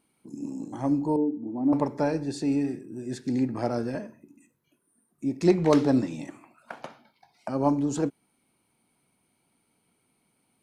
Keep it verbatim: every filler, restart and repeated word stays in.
हमको घुमाना पड़ता है जिससे ये इसकी लीड बाहर आ जाए। ये क्लिक बॉल पेन नहीं है। अब हम दूसरे